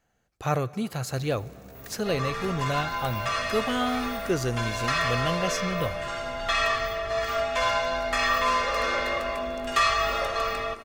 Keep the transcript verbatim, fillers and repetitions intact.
भारतनि थासारियाव सोलायनायखौ नुना आं गोबां गोजोन मिजिं मोनदांगासिनो दं।